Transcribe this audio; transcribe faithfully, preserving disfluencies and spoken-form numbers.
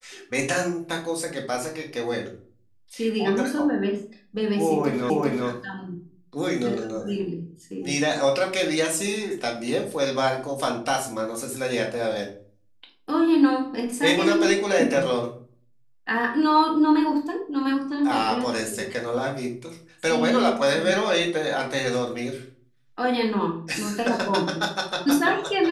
Ve tanta cosa que pasa que, que bueno. Sí, digamos Otra, esos bebés, uy, bebecitos no, uy, fritos no, tan, uy, no, no, tan no. horribles. Sí. Mira, otra que vi así también fue el barco fantasma, no sé si la llegaste a ver. Oye, no, esa Es es una una película de película. terror. Ah, no, no me gustan, no me gustan las Ah, películas por eso es de... que no la has visto. Pero bueno, la Sí, puedes ver sí. hoy te- antes de dormir. Oye, no, no te la compro. ¿Tú sabes qué